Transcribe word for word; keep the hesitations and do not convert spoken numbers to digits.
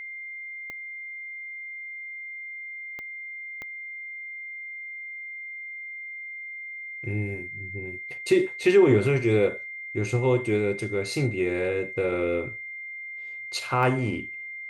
嗯嗯嗯，其实其实我有时候觉得，有时候觉得这个性别的差异，